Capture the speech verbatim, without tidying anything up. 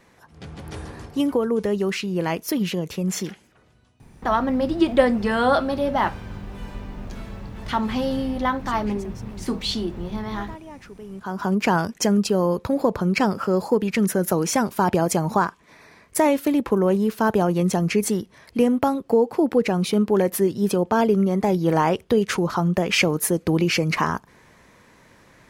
英国路德有史以来最热天气แต่ว่ามันไม่ได้ยืดเดินเยอะไม่ได้แบบทำให้ร่างกายมันสูบฉีดใช่ไหมคะ储备银行行长将就通货膨胀和货币政策走向发表讲话。在菲利普·罗伊发表演讲之际，联邦国库部长宣布了自一九八零年代以来对储行的首次独立审查。